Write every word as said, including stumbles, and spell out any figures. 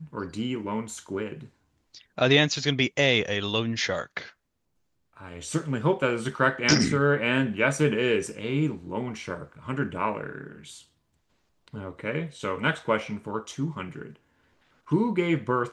Or D, lone squid? Uh, the answer is going to be A, a loan shark. I certainly hope that is the correct answer. And yes, it is a loan shark, one hundred dollars. Okay, so next question for two hundred. Who gave birth